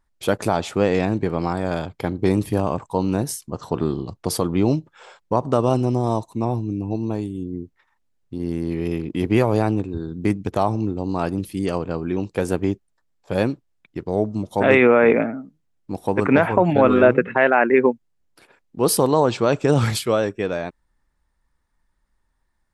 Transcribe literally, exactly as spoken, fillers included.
بشكل عشوائي، يعني بيبقى معايا كامبين فيها ارقام ناس بدخل اتصل بيهم، وابدا بقى ان انا اقنعهم ان هم ي... ي... يبيعوا يعني البيت بتاعهم اللي هم قاعدين فيه، او لو ليهم كذا بيت، فاهم؟ يبيعوه بمقابل ايوه ايوه. مقابل اوفر تقنعهم حلو ولا يعني. تتحايل عليهم؟ بص والله هو شويه كده وشويه كده يعني.